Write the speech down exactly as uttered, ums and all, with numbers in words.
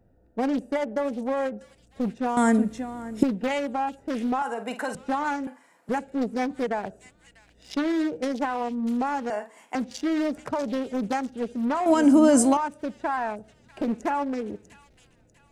When he said those words to John, to John, he gave us his mother because John represented us. She is our mother, and she is co-redemptress. No one who has lost a child can tell me